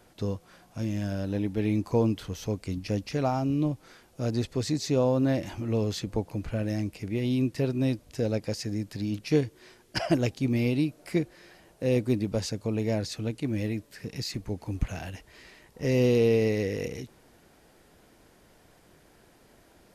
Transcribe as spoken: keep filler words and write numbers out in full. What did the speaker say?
La Libreria Incontro so che già ce l'hanno a disposizione, lo si può comprare anche via internet, la casa editrice, la Chimeric, eh, quindi basta collegarsi alla Chimeric e si può comprare. Eh,